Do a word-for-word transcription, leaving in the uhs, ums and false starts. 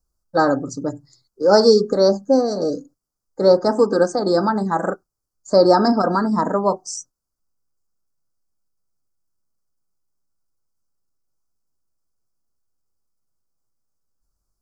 Claro, por supuesto. Y oye, ¿y crees que crees que a futuro sería manejar, sería mejor manejar robots?